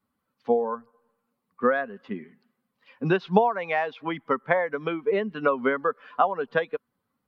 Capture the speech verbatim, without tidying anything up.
for gratitude. And this morning, as we prepare to move into November, I want to take a